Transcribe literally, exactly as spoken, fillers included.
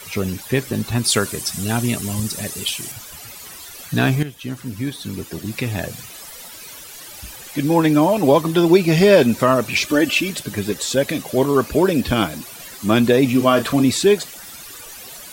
joining Fifth and Tenth Circuits, Navient loans at issue. Now here's Jim from Houston with the week ahead. Good morning all, and welcome to the week ahead, and fire up your spreadsheets because it's second quarter reporting time. Monday, July twenty-sixth,